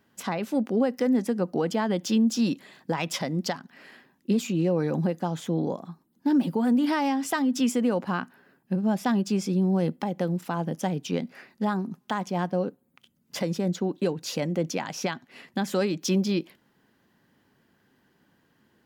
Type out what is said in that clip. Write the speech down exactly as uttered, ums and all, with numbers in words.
财富不会跟着这个国家的经济来成长。也许也有人会告诉我，那美国很厉害啊，上一季是 百分之六， 上一季是因为拜登发的债券让大家都呈现出有钱的假象，那所以经济